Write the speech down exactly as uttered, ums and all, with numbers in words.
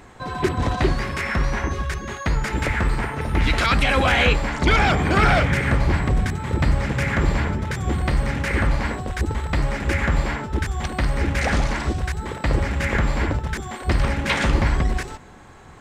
You can't get away!